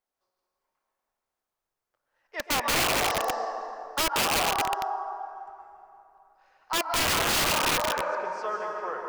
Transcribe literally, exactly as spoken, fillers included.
If I'm honest, I'm honest. I've got questions concerning proof.